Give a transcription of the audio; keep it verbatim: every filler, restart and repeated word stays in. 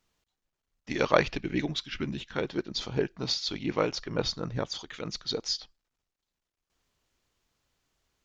Die erreichte Bewegungsgeschwindigkeit wird ins Verhältnis zur jeweils gemessenen Herzfrequenz gesetzt.